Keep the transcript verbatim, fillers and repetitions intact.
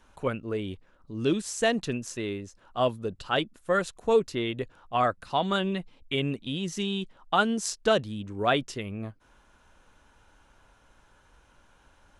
Consequently, loose sentences of the type first quoted are common in easy, unstudied writing.